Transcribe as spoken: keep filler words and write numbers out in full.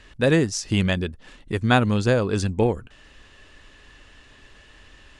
That is, he amended, if mademoiselle isn't bored.